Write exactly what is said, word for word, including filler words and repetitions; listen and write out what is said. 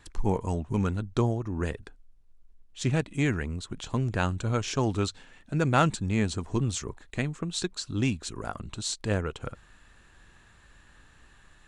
The poor old woman adored red. She had earrings which hung down to her shoulders, and the mountaineers of Hunsrück came from six leagues around to stare at her.